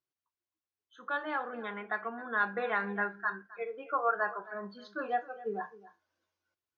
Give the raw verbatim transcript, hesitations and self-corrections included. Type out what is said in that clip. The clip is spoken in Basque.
Sukaldea Urruñan eta komuna beran dauzkan Erdiko Bordako Frantzisko irazoki da.